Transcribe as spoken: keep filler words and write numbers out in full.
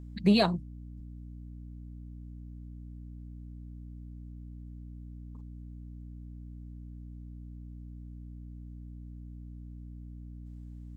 दिया।